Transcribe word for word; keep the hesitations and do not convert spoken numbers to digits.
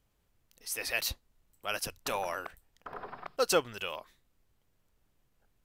Is this it? Well, it's a door. Let's open the door.